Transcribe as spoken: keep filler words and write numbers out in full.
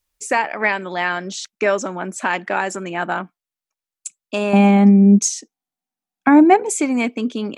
sat around the lounge, girls on one side, guys on the other. And I remember sitting there thinking,